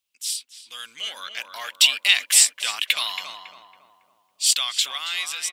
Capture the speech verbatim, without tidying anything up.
Learn more at R T X dot com. Stocks rise as